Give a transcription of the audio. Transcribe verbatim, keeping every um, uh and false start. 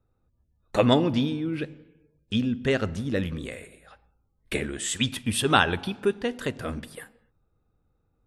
Comment dis-je, il perdit la lumière. Quelle suite eut ce mal, qui peut-être est un bien?